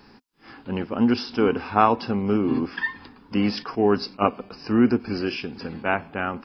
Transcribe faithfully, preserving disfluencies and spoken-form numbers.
and you've understood how to move these chords up through the positions and back down